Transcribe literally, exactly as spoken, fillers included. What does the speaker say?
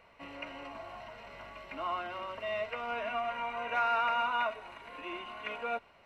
নয়নের অনুরাগ দৃষ্টি